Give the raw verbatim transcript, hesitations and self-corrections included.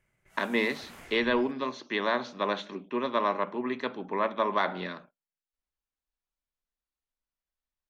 A més, era un dels pilars de l'estructura de la República Popular d'Albània.